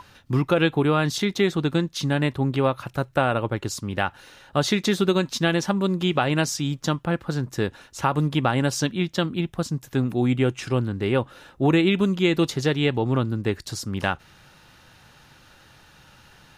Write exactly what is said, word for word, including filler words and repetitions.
물가를 고려한 실질소득은 지난해 동기와 같았다라고 밝혔습니다. 어, 실질소득은 지난해 삼 분기 마이너스 이 점 팔 퍼센트, 사 분기 마이너스 일 점 일 퍼센트 등 오히려 줄었는데요. 올해 일 분기에도 제자리에 머물렀는데 그쳤습니다.